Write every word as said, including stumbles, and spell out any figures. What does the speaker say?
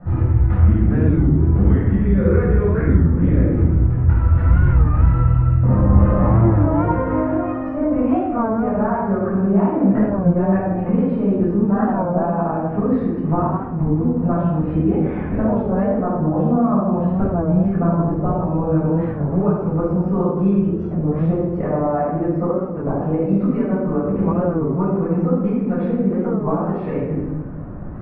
Вітаю! В ефірі Радіо Крим п'ять. Всем привет, с вами Радио Крым пять. Я Катя Негречья и безумно рада слышать вас буду в нашем эфире, потому что, знаете, возможно, вы можете позвонить к нам по бесплатному номеру восемь восемьсот десять ноль шесть девятьсот, так, и тут я забыла, таки можно восемь восемьсот десять ноль шесть девятьсот двадцать шесть.